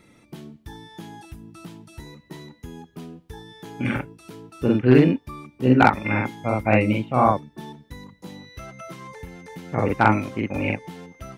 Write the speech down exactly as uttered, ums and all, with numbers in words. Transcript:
นะส่วนพื้นพื้นหลังนะถ้าใครนี่ชอบชอบไปตั้งที่ตรงนี้